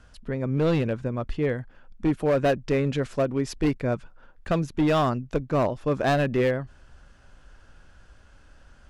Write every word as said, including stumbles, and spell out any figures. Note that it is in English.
Let's bring a million of them up here, before that danger flood we speak of comes beyond the Gulf of Anadyr.